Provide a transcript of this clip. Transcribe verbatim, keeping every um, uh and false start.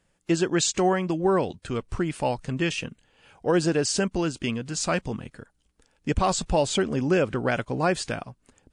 Is it restoring the world to a pre-fall condition? Or is it as simple as being a disciple maker? The Apostle Paul certainly lived a radical lifestyle,